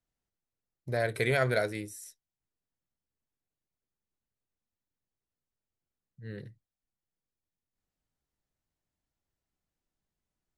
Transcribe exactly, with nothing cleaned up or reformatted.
ده كريم عبد العزيز. مم.